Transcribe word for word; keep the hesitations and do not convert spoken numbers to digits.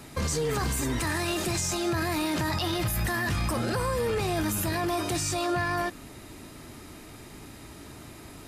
伝えてしまえばいつかこの夢は覚めてしまう